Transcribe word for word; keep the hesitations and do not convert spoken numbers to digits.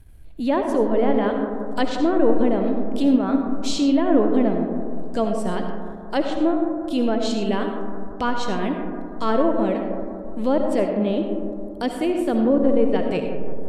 या सोहळ्याला अश्मारोहणम किंवा शिलारोहणम कंसात अश्म किंवा शिला पाषाण आरोहण वर चढणे असे संबोधले जाते.